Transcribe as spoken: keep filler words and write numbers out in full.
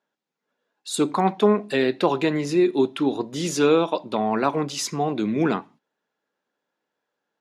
Ce canton est organisé autour d'Yzeure dans l'arrondissement de Moulins.